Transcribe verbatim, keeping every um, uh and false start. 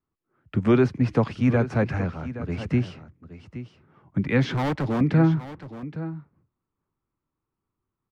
Du würdest mich doch jederzeit heiraten, richtig? Und er schaute runter